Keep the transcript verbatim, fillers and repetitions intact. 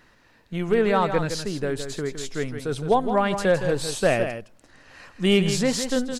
You really are going to see those two extremes. As one writer has said, the existence